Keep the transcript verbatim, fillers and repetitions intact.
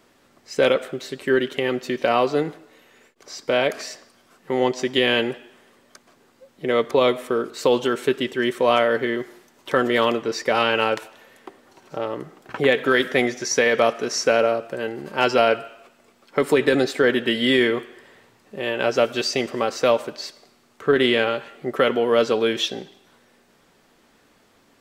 Setup from Security Cam two thousand. Specs. And once again, you know, a plug for Soldier fifty-three Flyer, who turned me on to this guy, and I've um, he had great things to say about this setup, and as I've hopefully demonstrated to you, and as I've just seen for myself, it's pretty uh, incredible resolution.